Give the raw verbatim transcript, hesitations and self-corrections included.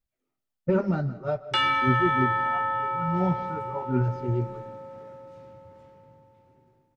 Herman Rapp déposait des armes et renonce lors de la cérémonie.